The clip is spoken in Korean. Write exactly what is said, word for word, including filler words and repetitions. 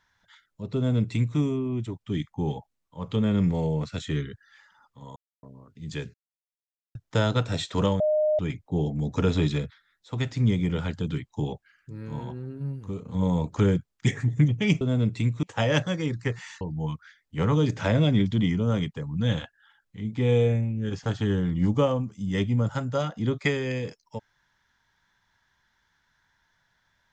어떤 애는 딩크족도 있고, 어떤 애는 뭐 사실 어, 어, 이제 했다가 다시 돌아온 도 있고, 뭐 그래서 이제 소개팅 얘기를 할 때도 있고, 어, 음, 그, 어, 그래. 굉장히 이번에는 딩크 다양하게 이렇게 어, 뭐 여러 가지 다양한 일들이 일어나기 때문에 이게 사실 육아 얘기만 한다 이렇게